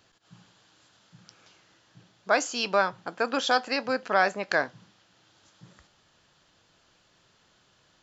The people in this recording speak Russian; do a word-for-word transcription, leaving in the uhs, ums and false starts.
спасибо, а то душа требует праздника.